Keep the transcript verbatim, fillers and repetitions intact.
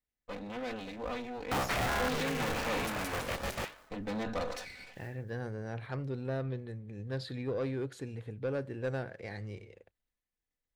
وإنما اليو اي يو اس في البنات أكتر. عارف ده انا ده انا الحمد لله من الناس اليو اي يو اكس اللي في البلد، اللي انا يعني